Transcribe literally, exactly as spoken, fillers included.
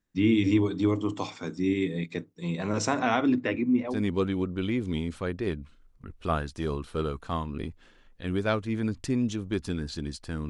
دي دي دي برضه تحفة. دي كانت أنا أصلا الألعاب اللي بتعجبني أوي. Anybody would believe me if I did, replies the old fellow calmly, and without even a tinge of bitterness in his tone.